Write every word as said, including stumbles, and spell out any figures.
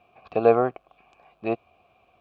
delivered the